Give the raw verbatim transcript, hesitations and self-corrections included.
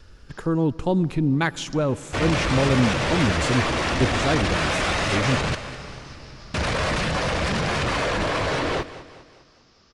Colonel Tomkin Maxwell French Mullen Tomlinson, who presided on this occasion,